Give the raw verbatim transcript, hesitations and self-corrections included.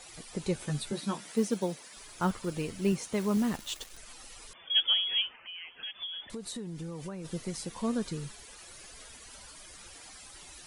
The difference was not visible. Outwardly, at least, they were matched. It would soon do away with this equality.